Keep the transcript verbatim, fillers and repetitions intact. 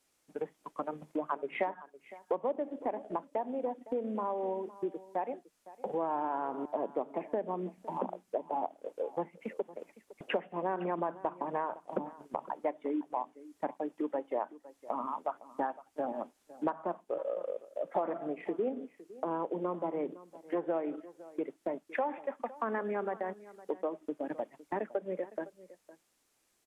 درست بکنم مثل همیشه و بعد از این طرف مکتب میرفتیم ما و دو دختریم و دکتر صاحب هم وظیفه خود چهارشنبه هم میامد به خانه یک جایی ما طرفای دو بجه وقتی در مکتب فارغ می شدیم اونا برای غذای گرفتن چاشت خود خانه می آمدن و باز دوباره به دفتر خود می رفتن